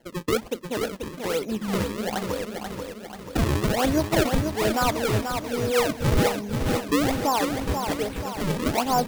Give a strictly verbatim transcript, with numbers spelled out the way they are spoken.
一回我回我回我一回我一回那不那不在在在往下